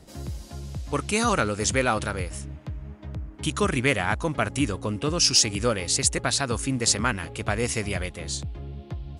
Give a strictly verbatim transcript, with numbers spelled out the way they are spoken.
¿Por qué ahora lo desvela otra vez? Kiko Rivera ha compartido con todos sus seguidores este pasado fin de semana que padece diabetes.